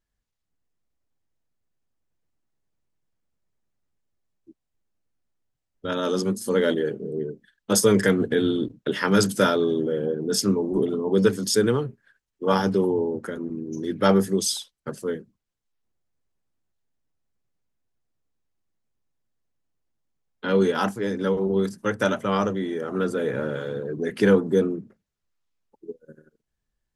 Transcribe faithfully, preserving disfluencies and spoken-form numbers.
لا لا، لازم تتفرج عليه يعني. اصلا كان ال- الحماس بتاع ال- الناس الموجو- اللي موجوده في السينما لوحده كان يتباع بفلوس حرفيا. أوي عارف يعني، لو اتفرجت على أفلام عربي عاملة زي آه، زي كيرة والجن،